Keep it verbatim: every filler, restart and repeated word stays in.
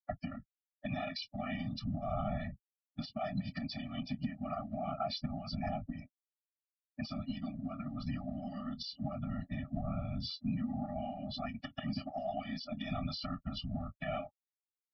And I explained why, despite me continuing to get what I want, I still wasn't happy. And so even whether it was the awards, whether it was new roles, like things have always, again, on the surface worked out.